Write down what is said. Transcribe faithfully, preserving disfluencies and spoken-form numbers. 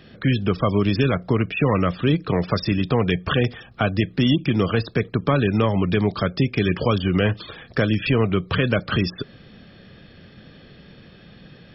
accuse de favoriser la corruption en Afrique en facilitant des prêts à des pays qui ne respectent pas les normes démocratiques et les droits humains, qualifiant de prédatrices